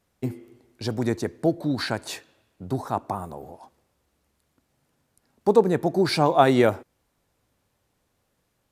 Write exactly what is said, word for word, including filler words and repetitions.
že budete pokúšať Ducha Pánovho. Podobne pokúšal aj